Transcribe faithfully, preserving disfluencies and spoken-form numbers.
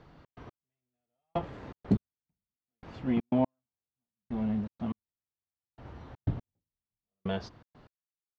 Three more. Going into some mess.